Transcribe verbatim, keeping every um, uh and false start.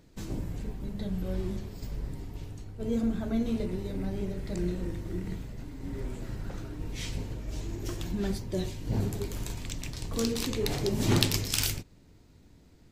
टंडोई और ये हम हमें नहीं लग रही है, हमारी इधर ठंडी लगती है। मस्त खोल के देखते हैं।